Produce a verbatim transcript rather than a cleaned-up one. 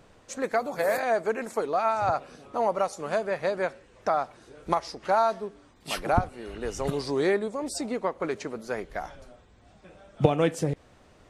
Explicado o Hever, ele foi lá, dá um abraço no Hever, Hever tá machucado, uma grave lesão no joelho, e vamos seguir com a coletiva do Zé Ricardo. Boa noite, Zé Ricardo.